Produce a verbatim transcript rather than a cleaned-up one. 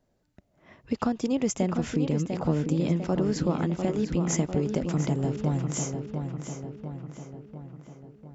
We continue to stand for freedom, equality, and for those who are unfairly being separated from their loved ones.